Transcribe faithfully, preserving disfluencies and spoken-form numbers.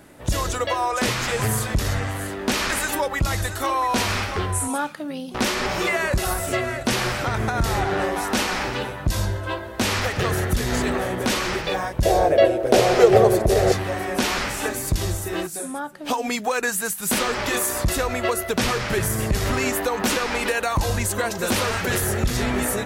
Children of all ages. This is what we like to call mockery. Yes. Pay close attention. Real close attention. Mockery. Homie, what is this, the circus? Tell me what's the purpose, and please don't tell me that I only scratched the surface.